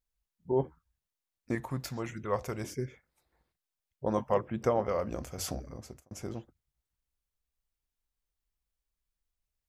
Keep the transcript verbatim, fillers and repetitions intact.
Bon, écoute, moi je vais devoir te laisser. On en parle plus tard, on verra bien de toute façon dans cette fin de saison.